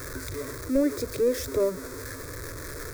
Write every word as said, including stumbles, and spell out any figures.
мультики и что